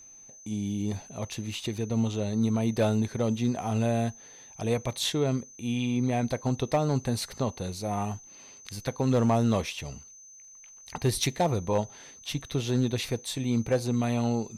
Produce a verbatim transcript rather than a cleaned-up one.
I oczywiście wiadomo, że nie ma idealnych rodzin, ale, ale ja patrzyłem i miałem taką totalną tęsknotę za, za taką normalnością. To jest ciekawe, bo ci, którzy nie doświadczyli imprezy, mają